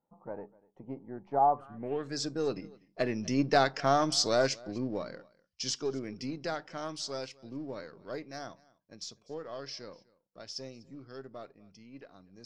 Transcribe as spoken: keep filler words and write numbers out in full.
credit to get your jobs more visibility at Indeed.com slash Blue Wire. Just go to Indeed.com slash Blue Wire right now and support our show by saying you heard about Indeed on this